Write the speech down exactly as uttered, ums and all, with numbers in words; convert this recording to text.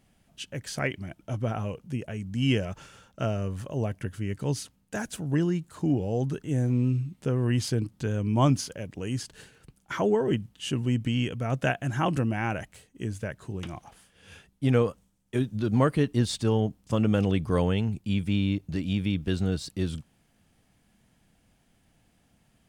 excitement about the idea of electric vehicles. That's really cooled in the recent uh, months, at least. How worried should we be about that, and how dramatic is that cooling off? You know, it, the market is still fundamentally growing. E V, the E V business is